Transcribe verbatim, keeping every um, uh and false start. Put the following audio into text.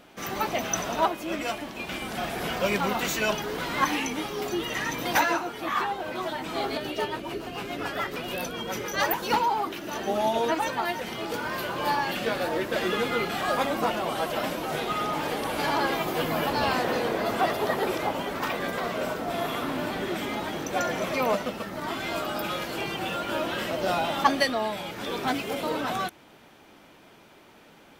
어, 지금 여기 물티슈. 아, 귀여워. 오. 일단 이 정도를 하면서 하면 같이 하나, 귀여워. 반대 너. 너 다니고 서운하지?